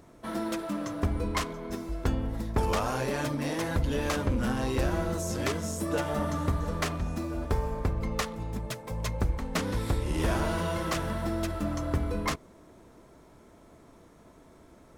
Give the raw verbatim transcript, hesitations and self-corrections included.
Твоя медленная звезда.